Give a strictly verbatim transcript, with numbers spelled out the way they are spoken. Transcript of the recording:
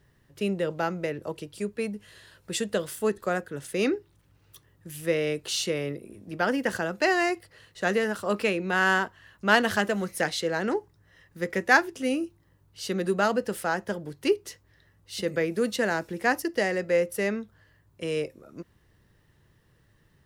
טינדר, במבל, אוקיי קיופיד, פשוט טרפו את כל הקלפים, וכשדיברתי איתך על הפרק, שאלתי אותך, אוקיי, מה, מה הנחת המוצא שלנו? וכתבת לי שמדובר בתופעה תרבותית, שבעידוד של האפליקציות האלה בעצם, אה,